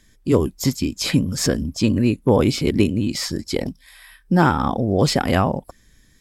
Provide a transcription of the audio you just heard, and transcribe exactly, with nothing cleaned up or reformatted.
有自己亲身经历过一些灵异事件，那我想要